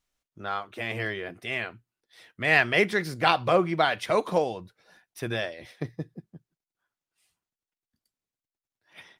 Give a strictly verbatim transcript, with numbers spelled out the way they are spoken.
No, can't hear you. Damn. Man, Matrix has got Bogey by a chokehold today.